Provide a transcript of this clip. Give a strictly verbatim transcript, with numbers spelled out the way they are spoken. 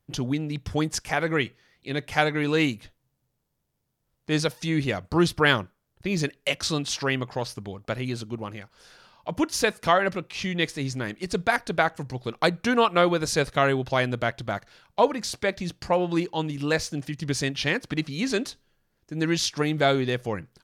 to win the points category in a category league. There's a few here. Bruce Brown. I think he's an excellent stream across the board, but he is a good one here. I put Seth Curry and I put a Q next to his name. It's a back-to-back for Brooklyn. I do not know whether Seth Curry will play in the back-to-back. I would expect he's probably on the less than fifty percent chance, but if he isn't, then there is stream value there for him.